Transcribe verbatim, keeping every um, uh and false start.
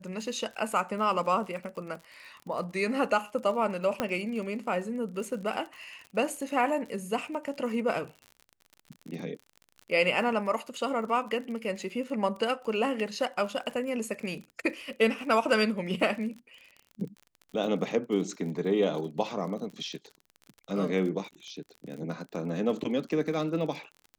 قدمناش الشقة ساعتين على بعض، يعني احنا كنا مقضيينها تحت طبعا، اللي هو احنا جايين يومين فعايزين نتبسط بقى. بس فعلا الزحمة كانت رهيبة قوي. دي حقيقة. يعني انا لما رحت في شهر اربعة بجد ما كانش فيه في المنطقة كلها غير شقة وشقة تانية اللي ساكنين ان احنا واحدة منهم يعني. لا انا بحب اسكندريه او البحر عامه في الشتاء. انا اه غاوي بحر في الشتاء، يعني انا حتى انا هنا في دمياط كده كده عندنا بحر،